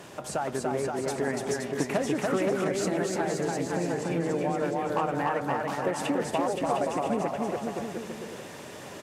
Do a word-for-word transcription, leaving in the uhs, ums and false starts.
upside to the experience. Because you're creating your sanitizers and cleaning your water automatically, there's fewer false products.